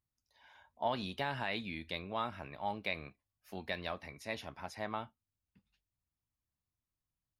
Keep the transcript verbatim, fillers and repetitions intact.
我依家喺愉景灣蘅安徑，附近有停車場泊車嗎